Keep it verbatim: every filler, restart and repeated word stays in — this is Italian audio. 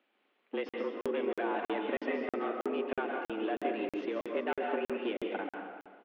Le strutture murarie presentano alcuni tratti in laterizio ed altri in pietra.